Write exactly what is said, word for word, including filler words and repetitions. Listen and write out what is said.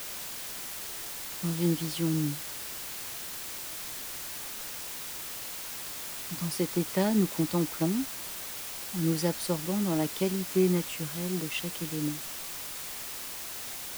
dans une vision nue. Dans cet état, nous contemplons en nous absorbant dans la qualité naturelle de chaque élément.